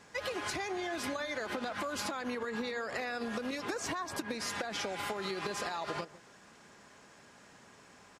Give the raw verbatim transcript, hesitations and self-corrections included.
Ten years later from that first time you were here, and the mu- this has to be special for you, this album.